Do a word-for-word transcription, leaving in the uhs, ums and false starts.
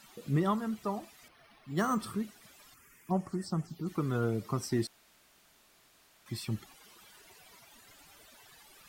Mais en même temps, il y a un truc en plus, un petit peu comme euh, quand c'est discussion.